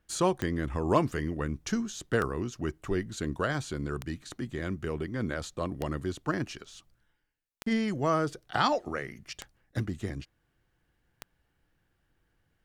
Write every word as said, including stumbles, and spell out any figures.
sulking and harumphing when two sparrows with twigs and grass in their beaks began building a nest on one of his branches. He was outraged and began